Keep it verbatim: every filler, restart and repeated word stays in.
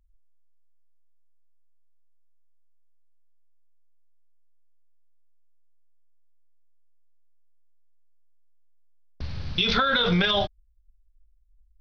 You've heard of milk